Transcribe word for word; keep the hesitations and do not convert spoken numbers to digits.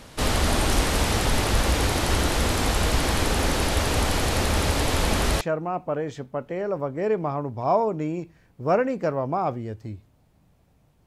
શર્મા, પરેશ પટેલ વગેરે મહાનુભાવોની વરણી કરવામાં આવી હતી.